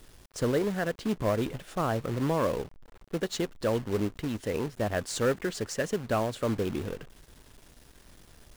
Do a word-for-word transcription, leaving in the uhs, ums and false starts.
Selina had a tea party at five on the morrow, with the chip-dulled wooden tea things that had served her successive dolls from babyhood.